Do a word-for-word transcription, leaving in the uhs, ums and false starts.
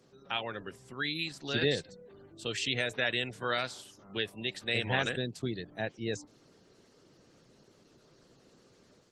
our number three's list. She did. So she has that in for us with Nick's name it on it. It has been tweeted at E S P N.